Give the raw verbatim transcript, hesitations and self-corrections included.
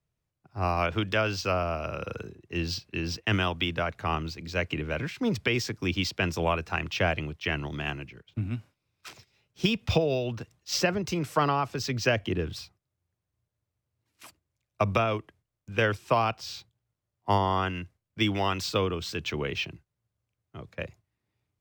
uh, who does uh, is is M L B dot com's executive editor, which means basically he spends a lot of time chatting with general managers. Mm-hmm. He polled seventeen front office executives about their thoughts on the Juan Soto situation. Okay.